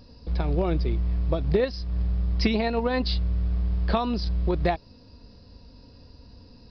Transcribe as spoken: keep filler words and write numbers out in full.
lifetime warranty. But this T-handle wrench comes with that.